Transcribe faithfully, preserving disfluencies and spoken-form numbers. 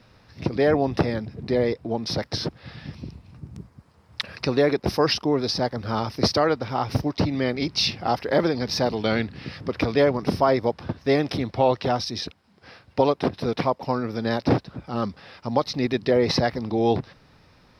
Kildare one ten, Derry one six. Kildare got the first score of the second half. They started the half fourteen men each after everything had settled down, but Kildare went five up. Then came Paul Cassidy's bullet to the top corner of the net. Um, a much needed Derry second goal.